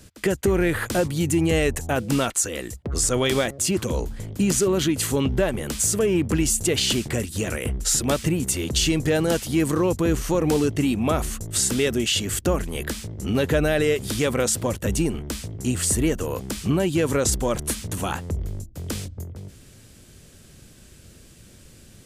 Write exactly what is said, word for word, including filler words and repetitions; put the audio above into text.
которых объединяет одна цель – завоевать титул и заложить фундамент своей блестящей карьеры. Смотрите чемпионат Европы Формулы три МАФ в следующий вторник на канале Евроспорт один и в среду на Евроспорт два.